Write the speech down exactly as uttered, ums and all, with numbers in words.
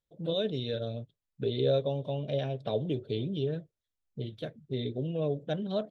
mới thì ờ, bị ờ, con con a i tổng điều khiển gì á, thì chắc thì cũng ờ, đánh hết